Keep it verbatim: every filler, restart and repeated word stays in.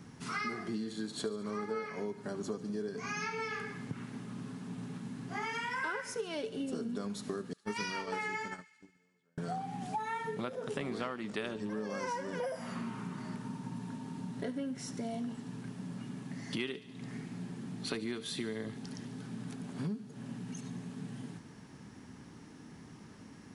B's just chilling over there. Oh crap, it's about to get it. I see it eating. It's a dumb scorpion. He doesn't realize he can have two meals right now. That thing's already dead. He realizes it. The thing's dead. Get it. It's like U F C right here. Hmm?